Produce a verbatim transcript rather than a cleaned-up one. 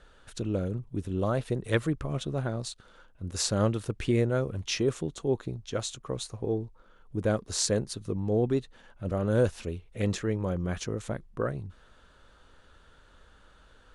left alone, with life in every part of the house, and the sound of the piano and cheerful talking just across the hall, without the sense of the morbid and unearthly entering my matter-of-fact brain.